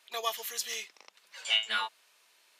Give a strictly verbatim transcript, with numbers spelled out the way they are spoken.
No waffle frisbee. No.